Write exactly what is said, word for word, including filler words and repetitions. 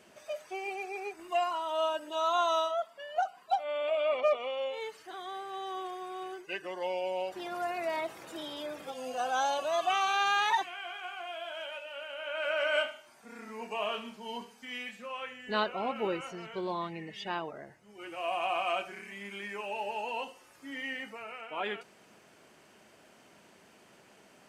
Mana siguro you were rescued. Not all voices belong in the shower. Quiet.